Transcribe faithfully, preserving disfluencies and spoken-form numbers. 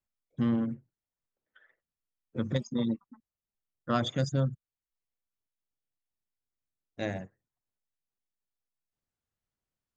Hum, eu pensei, eu acho que essa é,